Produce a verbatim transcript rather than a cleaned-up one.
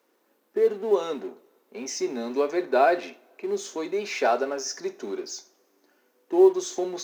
perdoando, ensinando a verdade que nos foi deixada nas Escrituras. Todos fomos